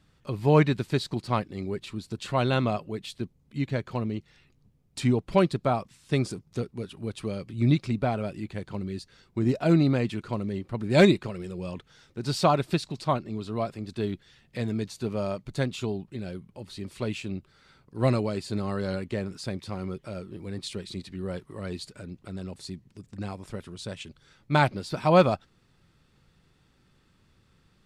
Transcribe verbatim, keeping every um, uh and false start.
avoided the fiscal tightening, which was the trilemma which the U K economy, to your point about things that, that which, which were uniquely bad about the U K economy, is we're the only major economy, probably the only economy in the world, that decided fiscal tightening was the right thing to do in the midst of a potential, you know, obviously inflation runaway scenario, again at the same time uh, when interest rates need to be ra- raised and, and then obviously the, now the threat of recession. Madness. But however,